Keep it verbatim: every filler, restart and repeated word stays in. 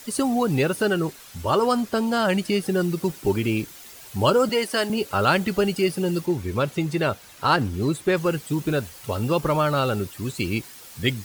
దేశం ఓ నిరసనను బలవంతంగా అణిచేసినందుకు పొగిడి, మరో దేశాన్ని అలాంటి పని చేసినందుకు విమర్శించిన ఆ న్యూస్ పేపర్ చూపిన ద్వంద్వ ప్రమాణాలను చూసి దిగ్